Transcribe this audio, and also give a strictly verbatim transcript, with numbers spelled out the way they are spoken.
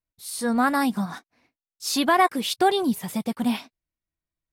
すまないが、しばらく一人にさせてくれ。